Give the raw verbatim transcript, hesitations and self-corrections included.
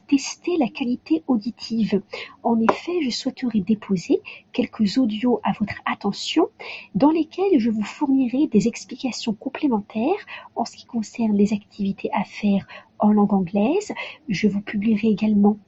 tester la qualité auditive. En effet, je souhaiterais déposer quelques audios à votre attention dans lesquels je vous fournirai des explications complémentaires en ce qui concerne les activités à faire en langue anglaise. Je vous publierai également